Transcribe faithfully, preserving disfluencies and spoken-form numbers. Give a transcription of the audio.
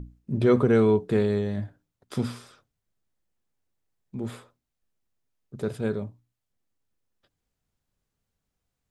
Yo creo que... Uf, uf, el tercero.